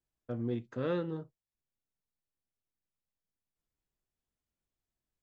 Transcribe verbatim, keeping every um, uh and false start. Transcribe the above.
Americana.